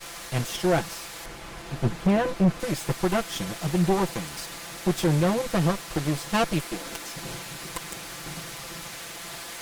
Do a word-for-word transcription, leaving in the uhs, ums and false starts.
and stress. It can increase the production of endorphins, which are known to help produce happy feelings.